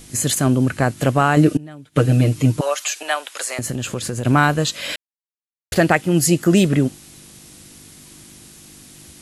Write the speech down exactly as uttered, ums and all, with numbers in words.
inserção do mercado de trabalho, não de pagamento de impostos, não de presença nas Forças Armadas. Portanto, há aqui um desequilíbrio